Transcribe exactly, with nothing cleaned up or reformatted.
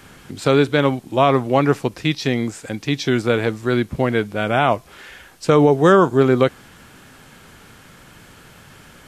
So there's been a lot of wonderful teachings and teachers that have really pointed that out. So what we're really looking